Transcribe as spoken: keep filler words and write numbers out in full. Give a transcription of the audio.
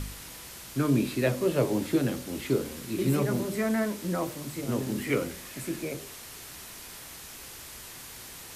No, mi, si las cosas funcionan, funcionan. Y, y si, si no, no funcionan, no funcionan. No funcionan. Así que...